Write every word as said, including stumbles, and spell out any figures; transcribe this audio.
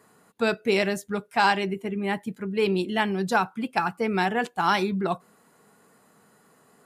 per sbloccare determinati problemi l'hanno già applicate, ma in realtà il blocco